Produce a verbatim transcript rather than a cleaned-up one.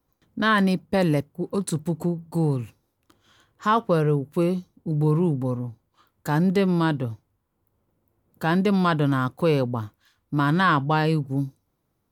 Naanị Pele kụ otu puku goolu, ha kwere ukwe ugboro ugboro ka ndị mmadụ ka ndị mmadụ na-akụ ịgba ma na-agba egwu.